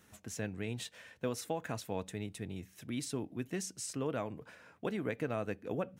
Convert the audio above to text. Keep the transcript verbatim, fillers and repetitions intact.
percent range that was forecast for twenty twenty-three. So with this slowdown, what do you reckon are the what